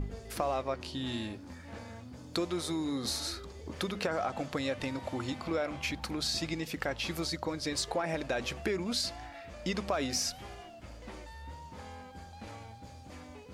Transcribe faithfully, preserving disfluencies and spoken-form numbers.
falava que todos os... tudo que a, a companhia tem no currículo eram títulos significativos e condizentes com a realidade de Perus e do país.